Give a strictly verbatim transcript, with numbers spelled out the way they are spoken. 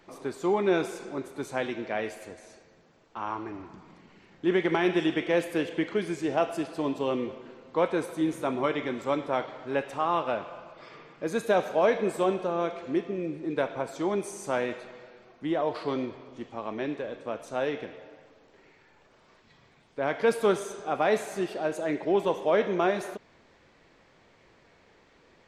des Sohnes und des Heiligen Geistes. Amen. Liebe Gemeinde, liebe Gäste, ich begrüße Sie herzlich zu unserem Gottesdienst am heutigen Sonntag Laetare. Es ist der Freudensonntag mitten in der Passionszeit, wie auch schon die Paramente etwa zeigen. Der Herr Christus erweist sich als ein großer Freudenmeister.